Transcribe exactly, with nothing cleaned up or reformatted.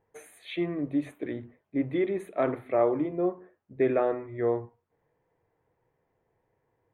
ŝin distri, li diris al fraŭlino Delanjo.